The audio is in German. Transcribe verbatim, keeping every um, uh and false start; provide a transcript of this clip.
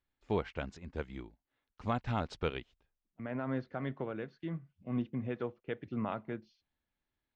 Vorstandsinterview. Quartalsbericht. Mein Name ist Kamil Kowalewski und ich bin Head of Capital Markets